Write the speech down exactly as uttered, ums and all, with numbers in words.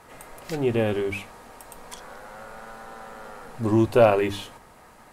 Mennyire erős. Brutális.